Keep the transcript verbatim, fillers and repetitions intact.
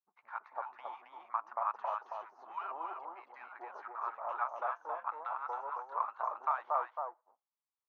Die Kategorie mathematisches Symbol in der regionalen Klasse anderes virtuelles Zeichen.